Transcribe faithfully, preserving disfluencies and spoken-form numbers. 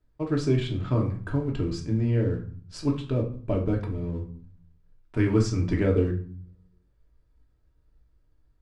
Conversation hung comatose in the air, switched up by Bechamel. They listened together.